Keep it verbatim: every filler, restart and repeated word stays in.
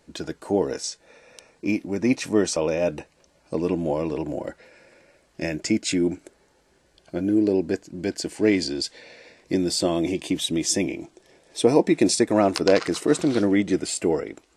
to the chorus. E- with each verse I'll add a little more, a little more, and teach you a new little bit, bits of phrases in the song He Keeps Me Singing. So I hope you can stick around for that, because first I'm going to read you the story.